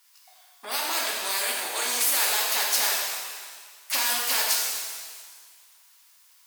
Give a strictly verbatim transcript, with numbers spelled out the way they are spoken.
Muhammadu Buhari bụ onye isi ala kacha ka nkacha